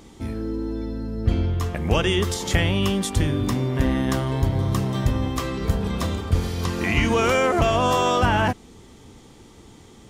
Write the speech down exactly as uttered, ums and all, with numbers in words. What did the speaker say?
and what it's changed to now. You were all I